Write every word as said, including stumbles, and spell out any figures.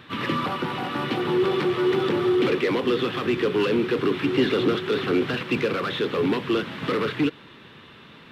Perquè a Mobles La Fàbrica volem que aprofitis les nostres fantàstiques rebaixes del moble per vestir